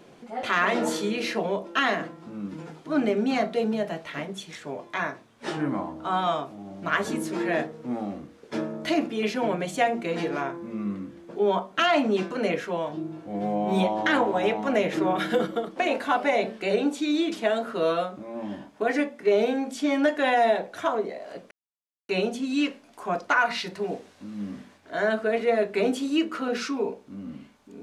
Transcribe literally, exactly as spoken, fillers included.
谈起手案，嗯，不能面对面的谈起手案。是吗？啊、嗯，哪些出事？嗯，特别是我们香港人了，嗯，我爱你不能说，哦，你爱我也不能说，背靠背跟起一条河，嗯，或者跟起那个靠，跟起一块大石头，嗯，嗯，或者跟起一棵树，嗯。